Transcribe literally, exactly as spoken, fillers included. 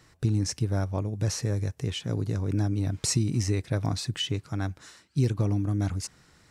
Pilinszkivel való beszélgetése, ugye, hogy nem ilyen pszi izékre van szükség, hanem irgalomra, mert hogy